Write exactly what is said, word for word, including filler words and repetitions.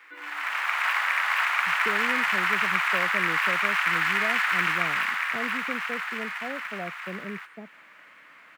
Billion pages of historical newspapers from the U S and Rome, and you can search the entire collection in separate